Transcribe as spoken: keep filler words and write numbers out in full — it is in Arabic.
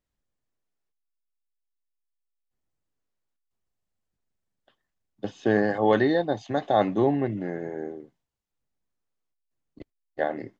بس هو ليه انا سمعت عندهم ان يعني